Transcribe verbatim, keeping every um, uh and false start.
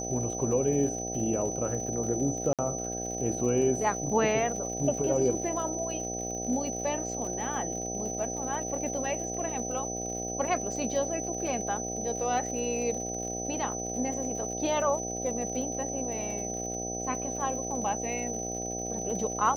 unos colores y a otra gente no le gusta. Eso es... De acuerdo. Es que eso es un tema muy, muy personal, muy personal, porque tú me dices, por ejemplo, por ejemplo, si yo soy tu clienta, yo te voy a decir, mira, necesito, quiero que me pintes y me saques algo con base en, por ejemplo, yo amo